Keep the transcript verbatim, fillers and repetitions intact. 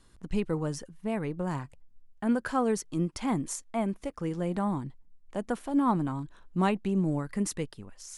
The paper was very black, and the colors intense and thickly laid on, that the phenomenon might be more conspicuous.